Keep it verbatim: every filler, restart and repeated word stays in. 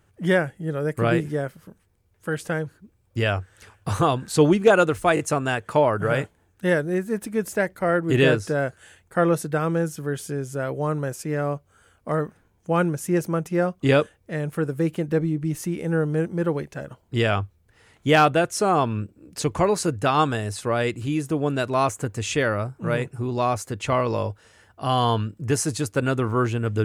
Yeah, you know, that could right? be, yeah, first time. Yeah. Um, so we've got other fights on that card, right? Uh, yeah, it's, it's a good stack card. We've it got is. Uh, Carlos Adames versus uh, Juan Maciel, or Juan Macias Montiel. Yep. And for the vacant W B C interim mid- middleweight title. Yeah. Yeah, that's um. So Carlos Adames, right? He's the one that lost to Teixeira, right? Mm-hmm. Who lost to Charlo. Um, this is just another version of the